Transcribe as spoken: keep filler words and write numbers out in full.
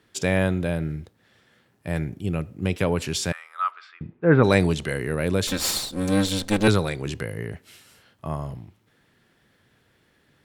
understand and and you know make out what you're saying. And obviously, there's a language barrier, right? Let's just there's just there's a language barrier. Um,